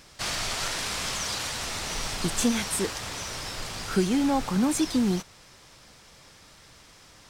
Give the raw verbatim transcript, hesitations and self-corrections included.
いちがつ、冬のこの時期に